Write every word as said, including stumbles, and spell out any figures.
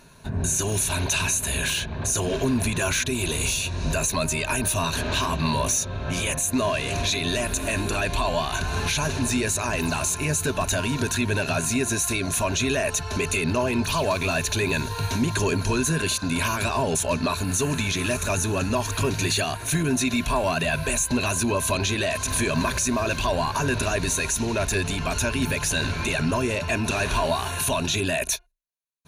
So fantastisch, so unwiderstehlich, dass man sie einfach haben muss. Jetzt neu, Gillette M drei Power. Schalten Sie es ein, das erste batteriebetriebene Rasiersystem von Gillette mit den neuen Powerglide-Klingen. Mikroimpulse richten die Haare auf und machen so die Gillette-Rasur noch gründlicher. Fühlen Sie die Power der besten Rasur von Gillette. Für maximale Power alle drei bis sechs Monate die Batterie wechseln. Der neue M drei Power von Gillette.